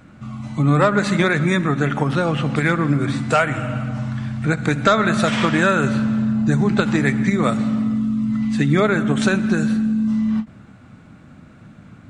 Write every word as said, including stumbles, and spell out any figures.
Honorables señores miembros del Consejo Superior Universitario, respetables autoridades de juntas directivas, señores docentes